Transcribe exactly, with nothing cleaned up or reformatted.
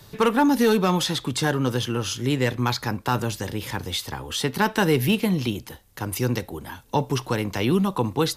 En el programa de hoy vamos a escuchar uno de los líderes más cantados de Richard Strauss. Se trata de Wiegenlied, canción de cuna, opus cuarenta y uno, compuesta